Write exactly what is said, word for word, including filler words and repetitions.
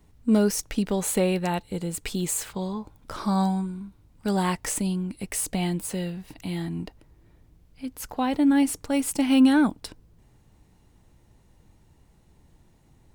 Most people say that it is peaceful, calm, relaxing, expansive, and it's quite a nice place to hang out.